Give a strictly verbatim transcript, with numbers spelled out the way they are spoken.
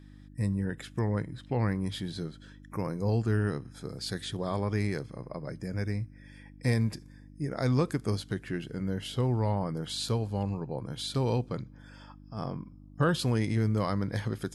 and you're exploring exploring issues of growing older, of uh, sexuality, of, of of identity, and you know, I look at those pictures and they're so raw and they're so vulnerable and they're so open. Um, personally, even though I'm an avid